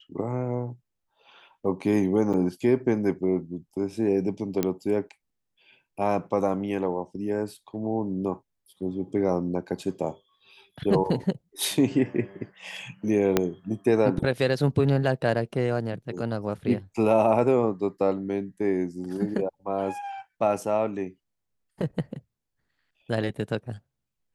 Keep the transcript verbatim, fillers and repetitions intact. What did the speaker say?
Ah, ok, bueno, es que depende, pero entonces eh, de pronto el otro día, ah, para mí el agua fría es como, no, es como si me pegaran una cachetada. Yo, sí, literal, literal. ¿Prefieres un puño en la cara que bañarte con agua Y fría? claro, totalmente, eso sería más pasable. Dale, te toca.